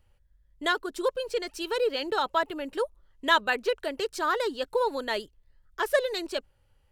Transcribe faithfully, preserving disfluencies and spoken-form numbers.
నాకు చూపించిన చివరి రెండు అపార్టుమెంట్లు నా బడ్జెట్ కంటే చాలా ఎక్కువ ఉన్నాయి. అసలు నేను చెప్